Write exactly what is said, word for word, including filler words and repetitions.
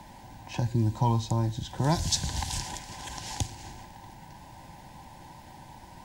Checking the collar size is correct.